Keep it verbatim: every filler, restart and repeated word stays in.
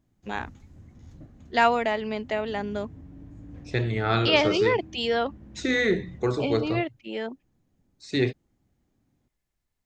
ma, laboralmente hablando. Genial, Y o es sea, sí. divertido, Sí, por es supuesto. divertido. Sí,